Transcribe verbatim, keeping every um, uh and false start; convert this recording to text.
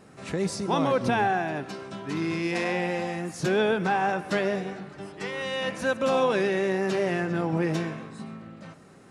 Tracy One Martin. More time. The answer, my friend, it's a blowing in the wind.